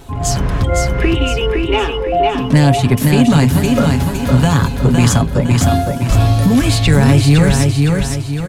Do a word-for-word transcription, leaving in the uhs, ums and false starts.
Now, if she could feed my husband, that would be something. Moisturize yours.